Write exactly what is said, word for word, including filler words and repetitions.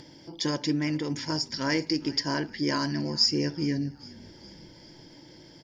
Das Sortiment umfasst drei Digital-Piano-Serien.